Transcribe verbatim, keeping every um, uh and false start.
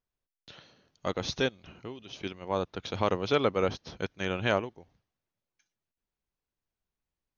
Aga Sten, õudusfilme vaadatakse harva sellepärast, et neil on hea lugu.